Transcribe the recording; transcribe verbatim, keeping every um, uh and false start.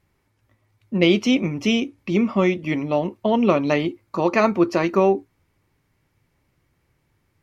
你知唔知點去元朗安良里嗰間缽仔糕